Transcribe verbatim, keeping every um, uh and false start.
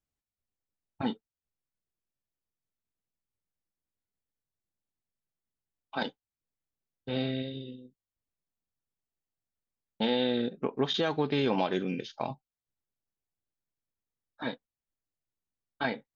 はい。はい。えー、えー、ロ、ロシア語で読まれるんですか？はい。はい。